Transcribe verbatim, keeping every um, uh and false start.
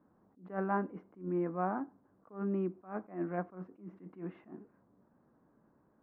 Jalan Istimewa, Colney Park and Raffles Institution.